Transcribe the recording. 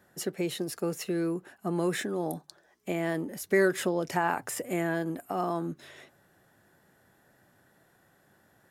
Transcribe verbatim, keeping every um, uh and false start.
So patients go through emotional and spiritual attacks and um,